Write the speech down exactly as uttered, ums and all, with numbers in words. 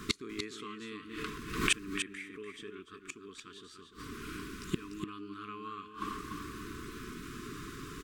그리스도 예수 안에 주님의 피로 죄를 갚주고 사셔서 영원한 나라와